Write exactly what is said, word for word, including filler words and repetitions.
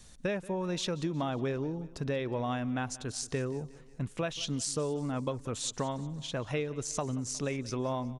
Therefore they shall do my will, today while I am master still, and flesh and soul, now both are strong, shall hail the sullen slaves along.